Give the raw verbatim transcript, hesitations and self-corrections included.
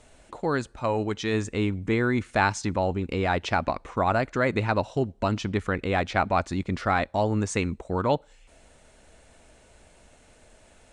Core is Poe, which is a very fast evolving A I chatbot product, right? They have a whole bunch of different A I chatbots that you can try all in the same portal.